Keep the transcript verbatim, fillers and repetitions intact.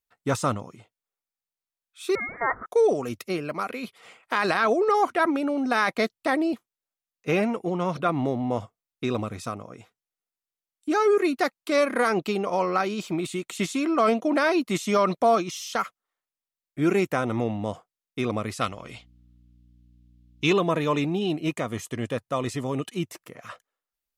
ja sanoi. Sinä kuulit, Ilmari. Älä unohda minun lääkettäni. En unohda, mummo, Ilmari sanoi. Ja yritä kerrankin olla ihmisiksi silloin, kun äitisi on poissa. Yritän, mummo, Ilmari sanoi. Ilmari oli niin ikävystynyt, että olisi voinut itkeä.